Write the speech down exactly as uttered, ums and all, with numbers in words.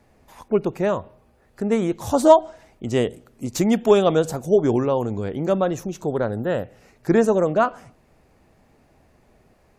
확 볼떡해요. 근데 이 커서 이제 이 직립보행하면서 자꾸 호흡이 올라오는 거예요. 인간만이 흉식 호흡을 하는데 그래서 그런가